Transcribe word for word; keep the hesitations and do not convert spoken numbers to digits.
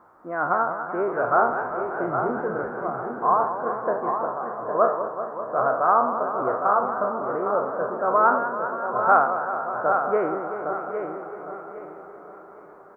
यहाँ तेजः सिद्धिं च दृष्ट्वा आकृष्टचित्तः सः तां प्रति यथार्थं यदेव विकसितवान् तथा तस्यै